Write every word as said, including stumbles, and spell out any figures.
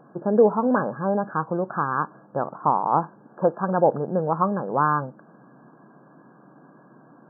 ดิฉันดูห้องใหม่ให้นะคะคุณลูกค้าเดี๋ยวขอเช็คทางระบบนิดนึงว่าห้องไหนว่าง